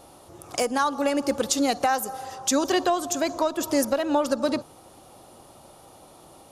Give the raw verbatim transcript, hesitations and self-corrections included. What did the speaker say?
Една от големите причини е тази, че утре този човек, който ще изберем, може да бъде